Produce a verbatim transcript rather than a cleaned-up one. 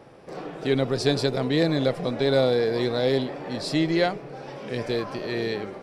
Tiene una presencia también en la frontera de, de Israel y Siria. Este, eh,